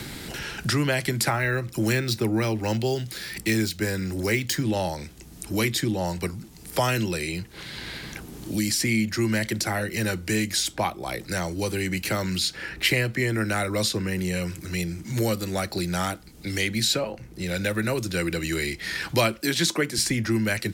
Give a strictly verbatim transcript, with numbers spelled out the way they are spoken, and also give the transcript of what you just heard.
Drew McIntyre wins the Royal Rumble. It has been way too long, way too long, but finally we see Drew McIntyre in a big spotlight. Now, whether he becomes champion or not at WrestleMania, I mean, more than likely not. Maybe so. You know, never know with the W W E. But it was just great to see Drew McIntyre